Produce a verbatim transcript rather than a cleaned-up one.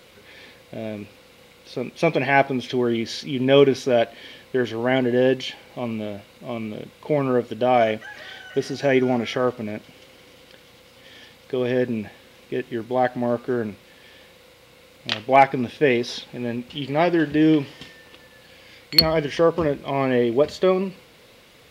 um, some, something happens to where you you notice that there's a rounded edge on the on the corner of the die. This is how you'd want to sharpen it. Go ahead and get your black marker and uh, blacken the face, and then you can either do you can either sharpen it on a whetstone